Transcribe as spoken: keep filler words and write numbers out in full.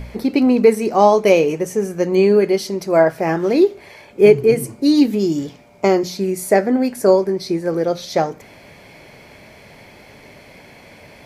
Keeping me busy all day. This is the new addition to our family. It mm-hmm. is Evie, and she's seven weeks old, and she's a little Sheltie.